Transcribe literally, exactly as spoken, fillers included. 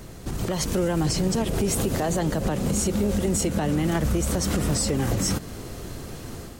Les programacions artístiques en què participin principalment artistes professionals.